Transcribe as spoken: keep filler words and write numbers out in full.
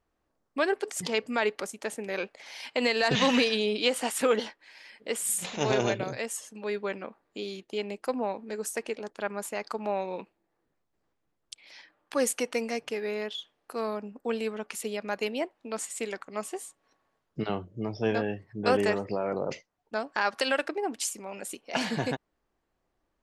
Bueno, el punto es que hay maripositas en el, en el álbum y, y es azul. Es muy bueno, es muy bueno. Y tiene como, me gusta que la trama sea como, pues que tenga que ver con un libro que se llama Demian. No sé si lo conoces, No, no soy ¿no? de, de Oh, te- libros, la verdad. ¿no? Ah, te lo recomiendo muchísimo aún así.